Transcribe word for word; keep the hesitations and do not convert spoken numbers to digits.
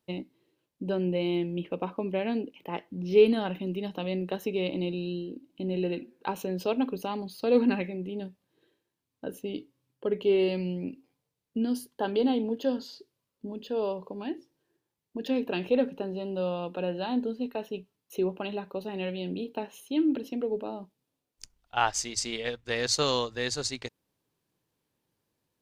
donde mis papás compraron, está lleno de argentinos también, casi que en el, en el ascensor nos cruzábamos solo con argentinos, así, porque mm, nos, también hay muchos, muchos, ¿cómo es? Muchos extranjeros que están yendo para allá, entonces casi si vos pones las cosas en Airbnb, estás siempre, siempre ocupado. Ah, sí, sí, eh, de eso, de eso sí que